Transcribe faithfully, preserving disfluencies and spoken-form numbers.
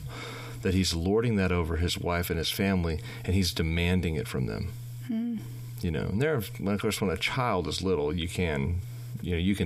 that he's lording that over his wife and his family, and he's demanding it from them. Mm. You know, and there, of course, when a child is little, you can, you know, you can